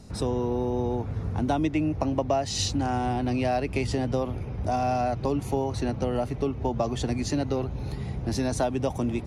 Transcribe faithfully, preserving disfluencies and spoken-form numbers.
So, ang dami ding pangbabash na nangyari kay Senador uh, Tulfo, Senator Raffy Tulfo bago siya naging senador, na sinasabi daw convict,